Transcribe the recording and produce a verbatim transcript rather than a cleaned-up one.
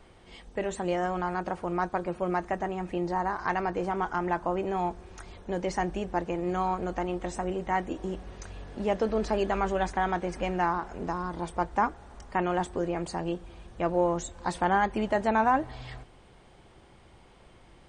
però se li ha de donar un altre format, perquè el format que teníem fins ara, ara mateix amb, amb la Covid no, no té sentit, perquè no, no tenim traçabilitat i, i hi ha tot un seguit de mesures que ara mateix que hem de, de respectar que no les podríem seguir. Llavors es faran activitats a Nadal,